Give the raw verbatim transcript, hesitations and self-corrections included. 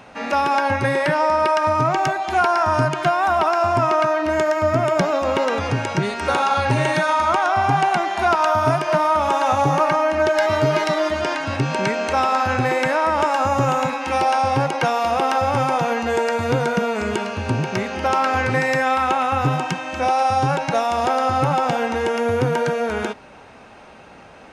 दाण्या का ताण निताण्या का ताण निताण्या का ताण निताण्या का ताण।